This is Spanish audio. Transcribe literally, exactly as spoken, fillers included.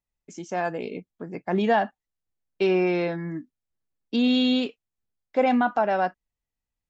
sí sea de, pues, de calidad. Eh, y crema para batir